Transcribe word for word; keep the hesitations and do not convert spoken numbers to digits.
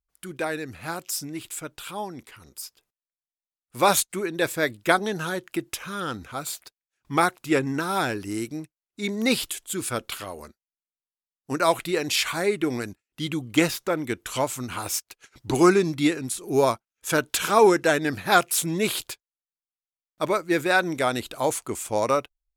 du deinem Herzen nicht vertrauen kannst. Was du in der Vergangenheit getan hast, mag dir nahelegen, ihm nicht zu vertrauen. Und auch die Entscheidungen, die du gestern getroffen hast, brüllen dir ins Ohr: Vertraue deinem Herzen nicht. Aber wir werden gar nicht aufgefordert,